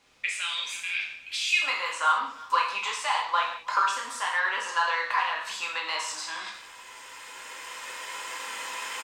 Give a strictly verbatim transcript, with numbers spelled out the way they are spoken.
Humanism, like you just said, like person-centered is another kind of humanist. Mm-hmm.